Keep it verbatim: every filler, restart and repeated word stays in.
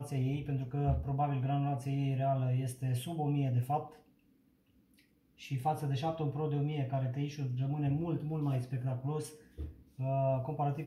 ei, pentru că probabil granulația ei reală este sub o mie de fapt. Și față de Shapton Pro de o mie, care tăișul rămâne mult, mult mai spectaculos, comparativ